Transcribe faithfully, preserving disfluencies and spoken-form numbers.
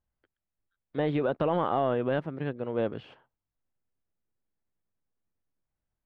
ماشي، يبقى طالما اه يبقى هي في امريكا الجنوبيه يا باشا.